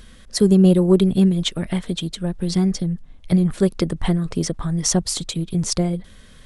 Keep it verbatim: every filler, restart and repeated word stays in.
So they made a wooden image or effigy to represent him, and inflicted the penalties upon the substitute instead.